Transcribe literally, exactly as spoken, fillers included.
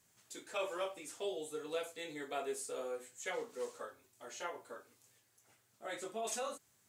to cover up these holes that are left in here by this uh, shower door curtain, or shower curtain. Alright, so Paul, tell us